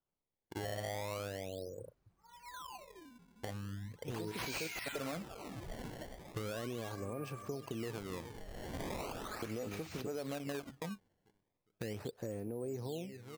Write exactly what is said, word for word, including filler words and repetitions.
شفت الستات سبايدر مان؟ يعني واحدة وانا شفتهم كلهم يعني كلهم. شفت سبايدر مان نو واي هوم؟ نو واي هوم